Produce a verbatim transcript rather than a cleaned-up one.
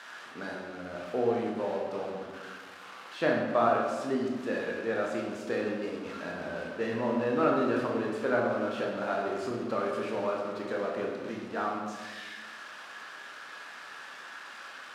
Men oj vad de kämpar, sliter, deras inställning. Det är, det är några nya favoritspelare man har känt här i Sultar i försvaret som jag tycker har varit helt briljant.